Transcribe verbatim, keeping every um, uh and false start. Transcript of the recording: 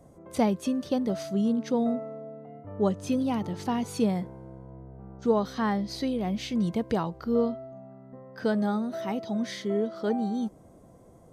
在今天的福音中，我惊讶地发现，若翰虽然是你的表哥，可能还同时和你一